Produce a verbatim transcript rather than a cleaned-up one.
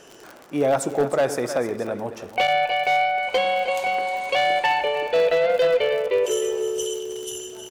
y haga su compra de seis a diez de la noche.